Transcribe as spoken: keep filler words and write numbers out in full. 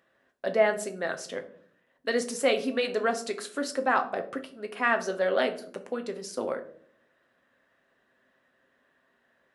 A dancing master. That is to say, he made the rustics frisk about by pricking the calves of their legs with the point of his sword.